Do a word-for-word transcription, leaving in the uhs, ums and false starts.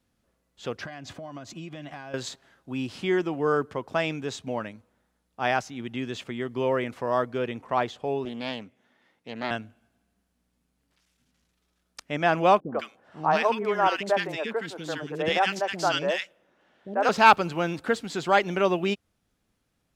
So transform us even as we hear the word proclaimed this morning. I ask that you would do this for your glory and for our good in Christ's holy name. Amen. Amen. Welcome. I, I hope you were not expecting a Christmas sermon today. That's next Sunday. That just happens when Christmas is right in the middle of the week.